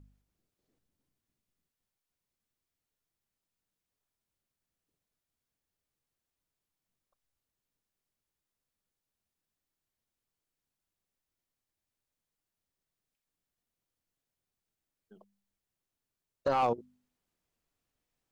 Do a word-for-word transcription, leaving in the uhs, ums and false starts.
Ciao.